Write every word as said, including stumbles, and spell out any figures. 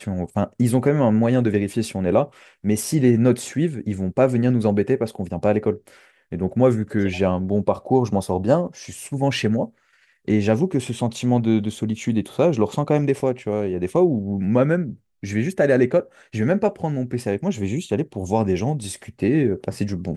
Enfin, ils ont quand même un moyen de vérifier si on est là, mais si les notes suivent, ils vont pas venir nous embêter parce qu'on vient pas à l'école. Et donc moi, vu que j'ai un bon parcours, je m'en sors bien, je suis souvent chez moi. Et j'avoue que ce sentiment de, de solitude et tout ça, je le ressens quand même des fois, tu vois. Il y a des fois où moi-même, je vais juste aller à l'école, je vais même pas prendre mon P C avec moi, je vais juste y aller pour voir des gens, discuter, euh, passer du bon,